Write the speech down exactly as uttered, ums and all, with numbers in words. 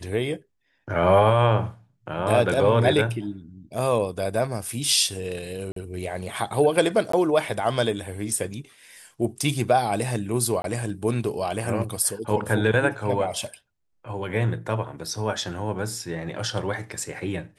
اسكندريه. اه اه، ده ده ده جاري ده. ملك ال... اه ده ده ما فيش آه، يعني ح- هو غالبا اول واحد عمل الهريسه دي. وبتيجي بقى عليها اللوز وعليها البندق وعليها اه، المكسرات هو من خلي فوق، بالك، بص انا هو بعشقها. هو جامد طبعا، بس هو عشان هو بس يعني اشهر واحد كسياحيا.